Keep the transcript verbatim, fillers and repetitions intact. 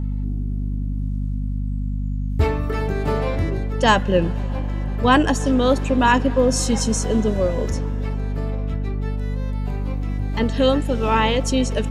Dublin, one of the most remarkable cities in the world, and home for varieties of